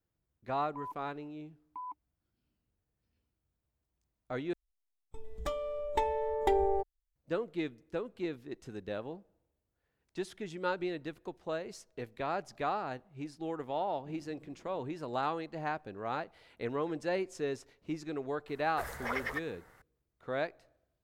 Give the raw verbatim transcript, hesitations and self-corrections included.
God refining you? Are you? Don't give, don't give it to the devil. Just because you might be in a difficult place, if God's God, He's Lord of all, He's in control. He's allowing it to happen, right? And Romans eight says He's going to work it out for your good. Correct?